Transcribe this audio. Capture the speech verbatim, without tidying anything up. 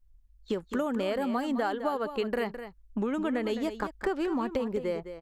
எவ்ளோ நேரமா இந்த அல்வாவை கிண்டுறேன், முழுங்குன நெய்ய கக்கவே மாட்டேங்குது.